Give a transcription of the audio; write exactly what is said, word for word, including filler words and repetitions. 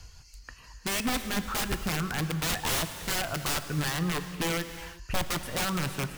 David befriended him, and the boy asked her about the man who cured people's illnesses